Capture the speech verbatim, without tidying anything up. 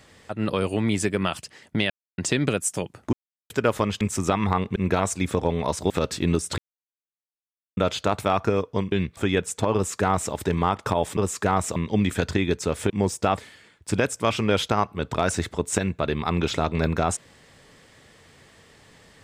Euro miese gemacht. Mehr von Tim Britztrup. Davon stehen im Zusammenhang mit den Gaslieferungen aus Russland, Industrie. hundert Stadtwerke und für jetzt teures Gas auf dem Markt kaufen, teures Gas, um die Verträge zu erfüllen muss. Da zuletzt war schon der Start mit dreißig Prozent bei dem angeschlagenen Gas.